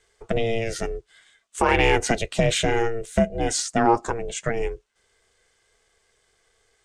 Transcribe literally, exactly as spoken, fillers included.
companies and finance, education, fitness, they're all coming to Stream.